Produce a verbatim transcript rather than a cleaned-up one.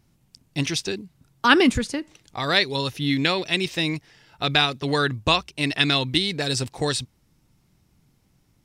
Interested? I'm interested. All right. Well, if you know anything about the word buck in M L B, that is, of course,